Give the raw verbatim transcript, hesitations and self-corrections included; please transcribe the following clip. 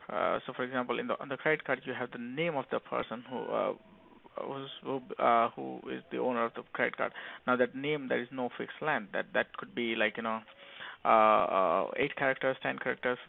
Uh, so, for example, in the on the credit card, you have the name of the person who uh, who's, who uh, who is the owner of the credit card. Now, that name, there is no fixed length. That that could be like you know uh, uh, eight characters, ten characters,